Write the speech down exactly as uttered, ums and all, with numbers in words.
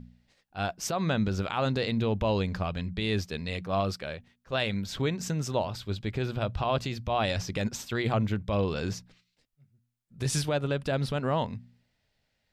Uh, some members of Allender Indoor Bowling Club in Bearsden near Glasgow claim Swinson's loss was because of her party's bias against three hundred bowlers. This is where the Lib Dems went wrong.